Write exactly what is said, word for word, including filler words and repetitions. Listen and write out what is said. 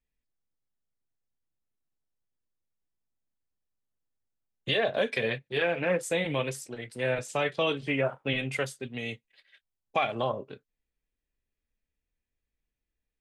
Yeah, okay. Yeah, no, same honestly. Yeah, psychology actually interested me quite a lot.